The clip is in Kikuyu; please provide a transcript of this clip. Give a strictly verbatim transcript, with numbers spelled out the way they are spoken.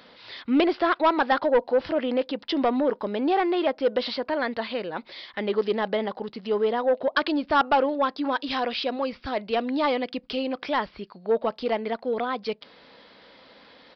Minister wa mathako guku bururi-ini Kipchumba Murkomen nĩeranĩire atĩ mbeca cia Talanta Hela nĩ gũthiĩ na mbere na kũrutithio wĩra guku akinyita mbaru waki wa iharo cia Moi Stadium, Nyayo na Kipkeino Classic guku akiranĩra kũra njeki